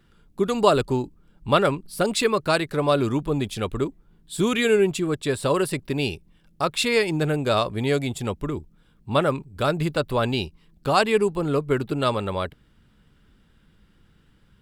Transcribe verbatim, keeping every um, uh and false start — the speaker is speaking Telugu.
కుటుంబాలకు మనం సంక్షేమ కార్యక్రమాలు రూపొందించినప్పుడు, సూర్యుని నుంచి వచ్చే సౌరశక్తిని అక్షయ ఇంధనంగా వినియోగించినప్పుడు మనం గాంధీతత్వాన్ని కార్యరూపంలో పెడుతున్నామన్నమాట.